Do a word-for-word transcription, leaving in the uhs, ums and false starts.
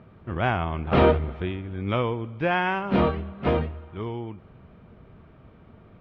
around, I'm feeling low down, low